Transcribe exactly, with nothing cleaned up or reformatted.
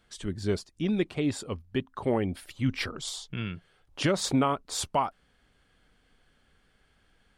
to exist in the case of Bitcoin futures, mm. just not spot